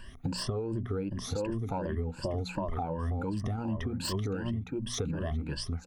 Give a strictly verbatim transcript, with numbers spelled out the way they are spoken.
And so the great Mister Fothergill falls from power and goes down into obscurity, said Lord Gessler.